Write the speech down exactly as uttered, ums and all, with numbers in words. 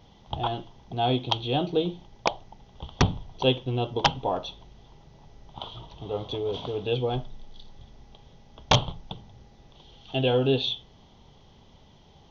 And now you can gently take the notebook apart. I'm going to uh, do it this way. And there it is.